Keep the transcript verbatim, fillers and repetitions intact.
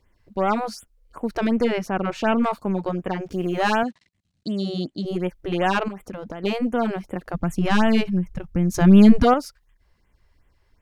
podamos justamente desarrollarnos como con tranquilidad y, y desplegar nuestro talento, nuestras capacidades, nuestros pensamientos